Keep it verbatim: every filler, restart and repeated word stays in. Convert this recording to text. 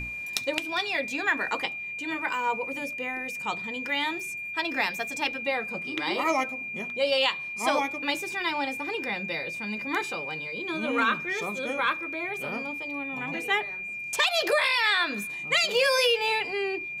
There was one year, do you remember? Okay, do you remember, uh, what were those bears called? Honey Grams? Honey Grams, that's a type of bear cookie, right? I like them, yeah. Yeah, yeah, yeah. So I like them. My sister and I went as the Honey Gram bears from the commercial one year. You know, the mm, rockers, those good. rocker bears? Yeah. I don't know if anyone remembers that. Teddy Grams! Thank you, Lee Newton!